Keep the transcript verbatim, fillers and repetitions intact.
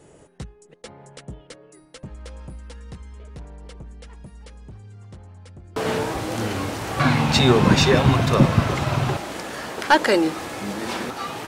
ciwo ba shi an mutuwa haka ne